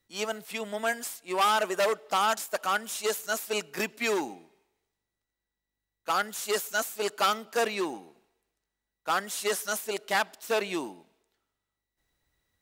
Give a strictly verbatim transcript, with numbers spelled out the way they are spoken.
Even few moments you are without thoughts, the consciousness will grip you. Consciousness will conquer you. Consciousness will capture you.